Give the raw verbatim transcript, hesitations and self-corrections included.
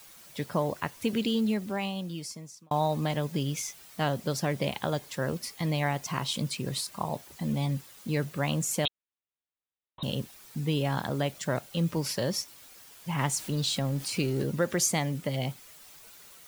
electrical activity in your brain using small metal discs. Uh, those are the electrodes, and they are attached into your scalp. And then your brain cells the uh, electro impulses. It has been shown to represent the